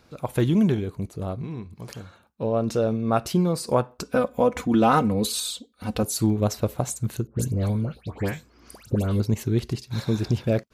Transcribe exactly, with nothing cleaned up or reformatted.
auch verjüngende Wirkung zu haben. Mm, okay. Und äh, Martinus Ort, äh, Ortulanus hat dazu was verfasst im vierzehnten Jahrhundert. Okay. Der Name ist nicht so wichtig, den muss man sich nicht merken.